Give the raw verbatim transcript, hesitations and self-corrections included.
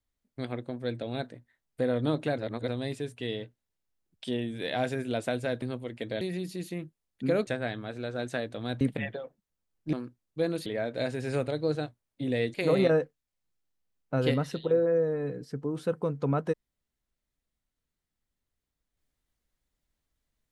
Mejor compro el tomate. Pero no, claro, no, pero me dices que, que haces la salsa de tomates porque en realidad... Sí, sí, sí, sí. Creo que además la salsa de tomate, Sí, pues. pero no, bueno, si ya haces es otra cosa y le echas No, y que, ade- que además se puede, se puede usar con tomate.